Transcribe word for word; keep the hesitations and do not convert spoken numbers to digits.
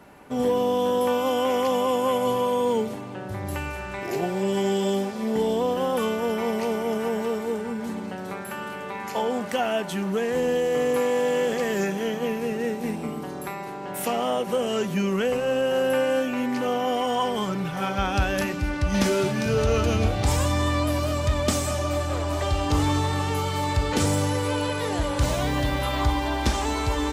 Whoa, whoa, whoa. Oh God, you reign. Father, you reign on high. Yeah, yeah.